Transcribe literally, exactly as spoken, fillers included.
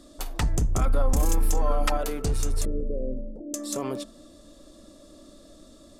I got room for a hottie, this is too bad. So much